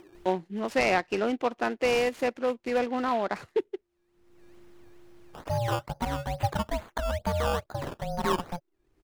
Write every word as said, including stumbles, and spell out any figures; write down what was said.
No sé, aquí lo importante es ser productiva alguna hora.